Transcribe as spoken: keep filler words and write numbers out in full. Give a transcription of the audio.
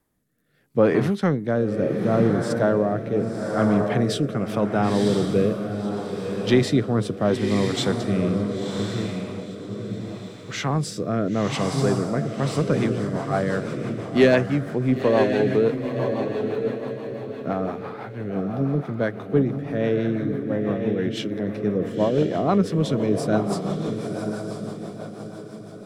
But if we're talking guys that value and skyrocket, I mean, Penny Sue kind of fell down a little bit. J C Horn surprised me going over thirteen. Rashawn, uh, not Rashawn Slater. Michael Parsons, I thought he was going to go higher. Yeah, he he fell out a little bit. Uh, I don't know. Looking back, Kwity Paye, right around where he should have gone Caleb Farley. Honestly, must have made sense.